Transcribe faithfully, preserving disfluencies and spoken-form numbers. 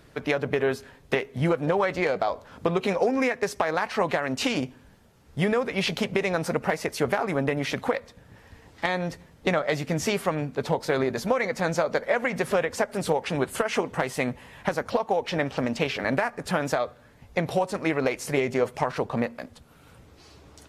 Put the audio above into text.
with the other bidders that you have no idea about. But looking only at this bilateral guarantee, you know that you should keep bidding until the price hits your value, and then you should quit. And you know, as you can see from the talks earlier this morning, it turns out that every deferred acceptance auction with threshold pricing has a clock auction implementation. And that, it turns out, importantly relates to the idea of partial commitment.